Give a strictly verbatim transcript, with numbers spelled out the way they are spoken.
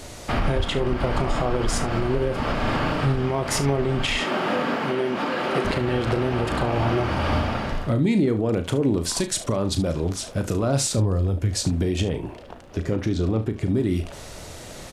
Hər ki Olimpiakın խաղերսան նոր maximal ինչ ունեմ պետք է ներդնեմ որ կարողանամ. Armenia won a total of six bronze medals at the last Summer Olympics in Beijing. The country's Olympic Committee